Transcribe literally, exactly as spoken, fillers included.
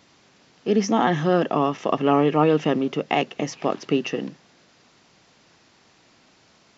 it is not unheard of for a royal family to act as sports patron